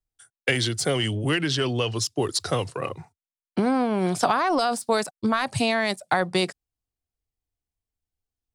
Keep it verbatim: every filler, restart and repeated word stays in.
Asia, tell me, where does your love of sports come from? Mm, so I love sports. My parents are big